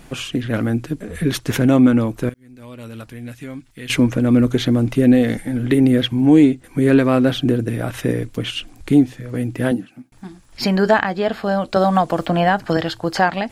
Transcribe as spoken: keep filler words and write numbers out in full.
Y realmente este fenómeno que está viendo ahora de la trinación es un fenómeno que se mantiene en líneas muy, muy elevadas desde hace pues quince o veinte años, ¿no? Sin duda, ayer fue toda una oportunidad poder escucharle